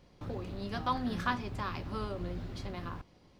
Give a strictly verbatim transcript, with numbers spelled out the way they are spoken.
โอ้ยอย่างนี้ก็ต้องมีค่าใช้จ่ายเพิ่มเลยใช่ไหมคะ